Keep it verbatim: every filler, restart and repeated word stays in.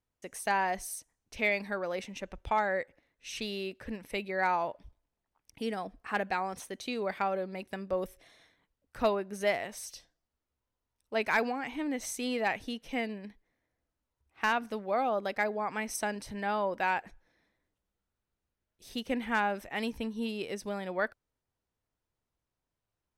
success tearing her relationship apart, she couldn't figure out, you know, how to balance the two or how to make them both coexist. Like, I want him to see that he can have the world. Like, I want my son to know that he can have anything he is willing to work.